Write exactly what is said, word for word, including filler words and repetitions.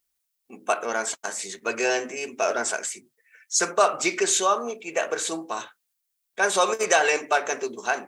Empat orang saksi. Sebagai ganti empat orang saksi. Sebab jika suami tidak bersumpah, kan suami dah lemparkan tuduhan.